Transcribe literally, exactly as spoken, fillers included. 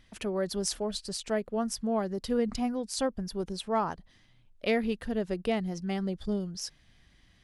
Afterwards was forced to strike once more the two entangled serpents with his rod, ere he could have again his manly plumes.